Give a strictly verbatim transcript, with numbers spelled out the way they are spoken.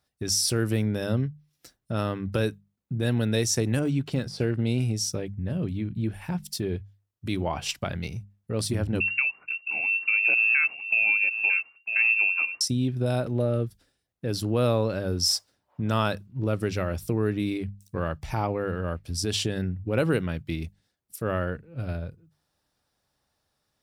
is serving them. Um, but then when they say, no, you can't serve me, he's like, no, you, you have to be washed by me, or else you have no receive that love, as well as not leverage our authority or our power or our position, whatever it might be, for our uh,